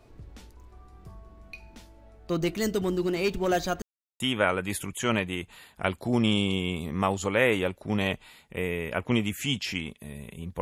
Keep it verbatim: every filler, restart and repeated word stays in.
তো দেখলেন তো বন্ধুগণ, এইট বলার সাথে la distruzione di alcuni mausolei, alcune, eh, alcuni edifici eh, importanti